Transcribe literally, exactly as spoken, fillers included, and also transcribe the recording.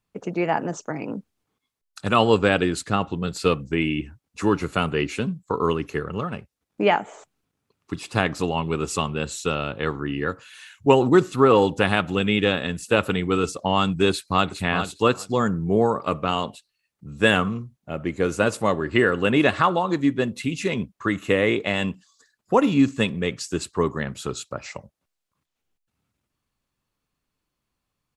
get to do that in the spring. And all of that is compliments of the Georgia Foundation for Early Care and Learning. Yes. Which tags along with us on this uh, every year. Well, we're thrilled to have Lenita and Stephanie with us on this podcast. Let's learn more about them uh, because that's why we're here. Lenita, how long have you been teaching pre-K, and what do you think makes this program so special?